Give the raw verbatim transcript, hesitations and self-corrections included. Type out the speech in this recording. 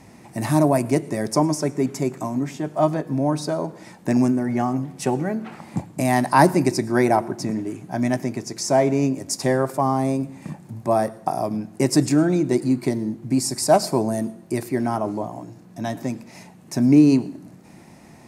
And how do I get there? It's almost like they take ownership of it more so than when they're young children. And I think it's a great opportunity. I mean, I think it's exciting, it's terrifying, but um, it's a journey that you can be successful in if you're not alone. And I think, to me,